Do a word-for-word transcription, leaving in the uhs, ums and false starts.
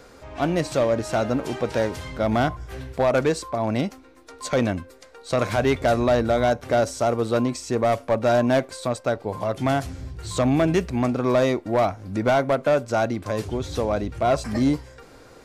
अन्य सवारी साधन उपत्यकामा प्रवेश पाउने छैनन्। सरकारी कार्यालय लगायतका सार्वजनिक सेवा प्रदायक संस्थाको हकमा सम्बन्धित मन्त्रालय वा विभागबाट जारी भएको सवारी पास लिई